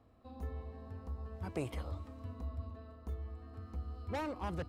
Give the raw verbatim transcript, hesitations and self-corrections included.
A beetle. One of the